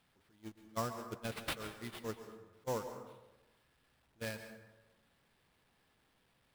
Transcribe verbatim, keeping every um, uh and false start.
for you to garner the necessary resources and authority, then